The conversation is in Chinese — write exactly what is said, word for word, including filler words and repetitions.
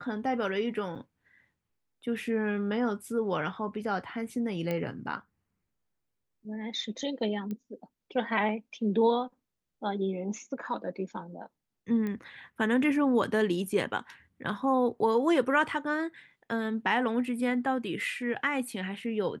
可能代表着一种就是没有自我，然后比较贪心的一类人吧。原来是这个样子，这还挺多呃引人思考的地方的。嗯，反正这是我的理解吧。然后我我也不知道他跟嗯白龙之间到底是爱情还是友